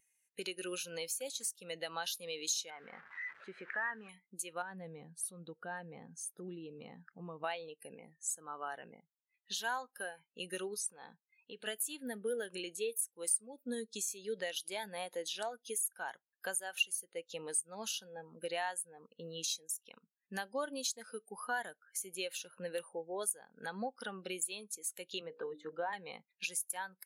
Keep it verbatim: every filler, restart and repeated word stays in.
перегруженные всяческими домашними вещами. Тюфяками, диванами, сундуками, стульями, умывальниками, самоварами. Жалко и грустно, и противно было глядеть сквозь мутную кисею дождя на этот жалкий скарб, казавшийся таким изношенным, грязным и нищенским. На горничных и кухарок, сидевших наверху воза, на мокром брезенте с какими-то утюгами, жестянками,